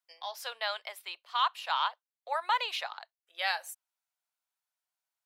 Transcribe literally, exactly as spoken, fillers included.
also known as the pop shot or money shot. Yes.